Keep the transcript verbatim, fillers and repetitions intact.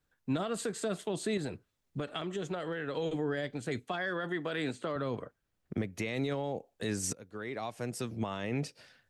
Not a successful season, but I'm just not ready to overreact and say fire everybody and start over. McDaniel is a great offensive mind.